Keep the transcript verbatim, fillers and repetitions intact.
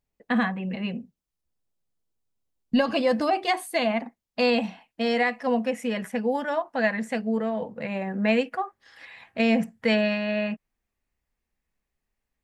Ajá, dime, dime. Lo que yo tuve que hacer eh, era como que si el seguro, pagar el seguro eh, médico, este,